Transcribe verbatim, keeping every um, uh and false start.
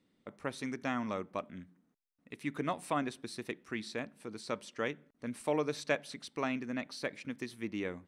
by pressing the download button. If you cannot find a specific preset for the substrate, then follow the steps explained in the next section of this video.